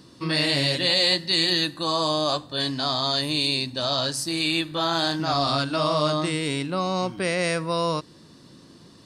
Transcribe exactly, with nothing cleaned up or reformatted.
मेरे दिल को अपना ही दासी बना लो, दिलों पे वो